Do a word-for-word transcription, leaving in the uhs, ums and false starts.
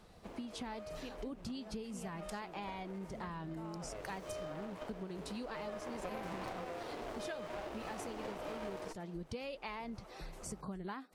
featured Uti J Zaka and um, Scott. Good morning to you. I am Susie of the show. We are saying it is a way to start your day, and Sikonela